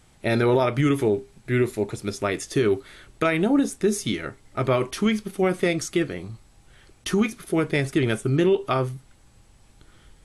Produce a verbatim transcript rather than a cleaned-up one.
And there were a lot of beautiful, beautiful Christmas lights too. But I noticed this year, about two weeks before Thanksgiving, two weeks before Thanksgiving, that's the middle of